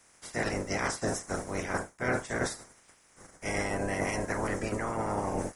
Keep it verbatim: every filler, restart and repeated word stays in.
selling the assets that we had purchased, and, and there will be no